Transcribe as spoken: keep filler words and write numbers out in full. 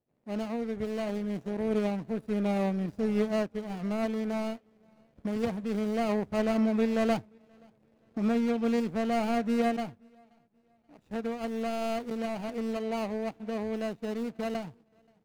ونعوذ بالله من شرور أنفسنا ومن سيئات أعمالنا، من يهده الله فلا مضل له ومن يضلل فلا هادي له. أشهد أن لا إله إلا الله وحده لا شريك له،